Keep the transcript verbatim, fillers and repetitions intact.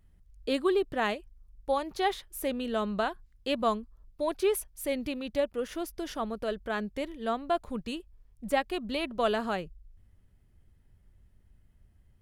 এগুলি প্রায় পঞ্চাশ সেমি লম্বা এবং পঁচিশ সেন্টিমিটার প্রশস্ত সমতল প্রান্তের লম্বা খুঁটি, যাকে ব্লেড বলা হয়।